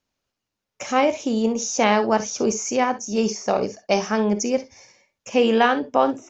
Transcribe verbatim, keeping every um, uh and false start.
Caerhun, Llew, Arllwysiad, Ieithoedd, Ehangdir, Ceilan, Bont